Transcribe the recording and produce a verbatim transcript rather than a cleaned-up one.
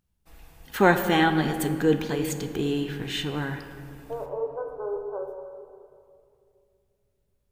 For a family, it's a good place to be, for sure.